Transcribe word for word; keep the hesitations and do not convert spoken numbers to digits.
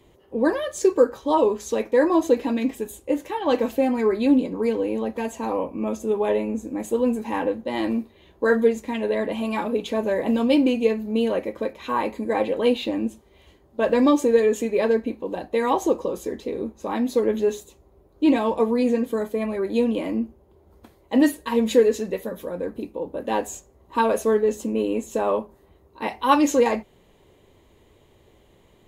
we're not super close. Like, they're mostly coming because it's, it's kind of like a family reunion, really. Like, that's how most of the weddings my siblings have had have been, where everybody's kind of there to hang out with each other, and they'll maybe give me, like, a quick hi, congratulations, but they're mostly there to see the other people that they're also closer to. So I'm sort of just, you know, a reason for a family reunion. And this, I'm sure this is different for other people, but that's how it sort of is to me. So, I obviously, I